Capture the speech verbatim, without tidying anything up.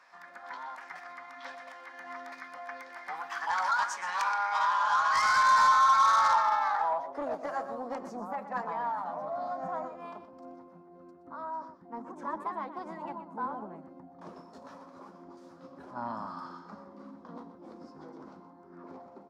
그리고 이따가 누군가 짐 쌀 거 아니야. 어, 잘해. 아, 난 그 자체를 알려주는 게 궁금해. 아.